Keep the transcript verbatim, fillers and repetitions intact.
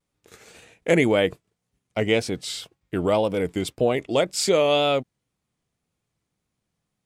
Anyway, I guess it's irrelevant at this point. Let's uh,